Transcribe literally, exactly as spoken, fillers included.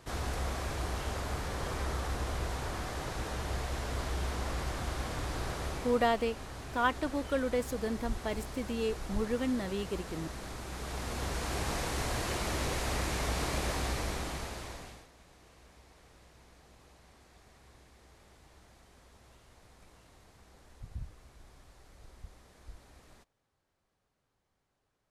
കൂടാതെ കാട്ടുപൂക്കളുടെ സുഗന്ധം പരിസ്ഥിതിയെ മുഴുവൻ നവീകരിക്കുന്നു.